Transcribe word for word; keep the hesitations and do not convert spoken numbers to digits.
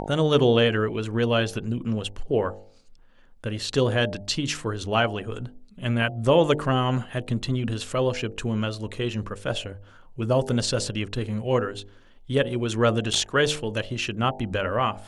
Then a little later it was realized that Newton was poor, that he still had to teach for his livelihood, and that though the Crown had continued his fellowship to him as Lucasian professor, without the necessity of taking orders, yet it was rather disgraceful that he should not be better off.